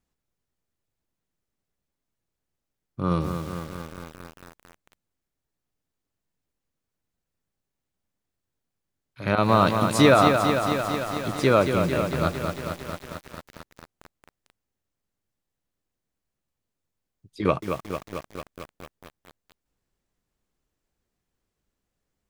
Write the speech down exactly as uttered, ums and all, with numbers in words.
うん。いや、まあ、いちは、いちは現代かな。いちは。